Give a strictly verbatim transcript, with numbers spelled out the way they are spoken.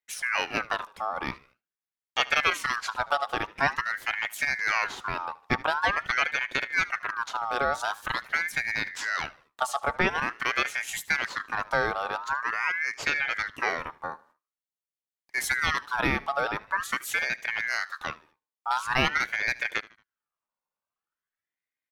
Sono laboratori. Attraverso il supermercato raccolgono informazioni di Ashwin e Brandon che l'organismo dietro produce numerose frequenze di energia che si propagano attraverso il sistema circolatorio e raggiungeranno le cellule del corpo. Il segnale correva dall'impulsazione elettromagnetica, misurando le elettriche.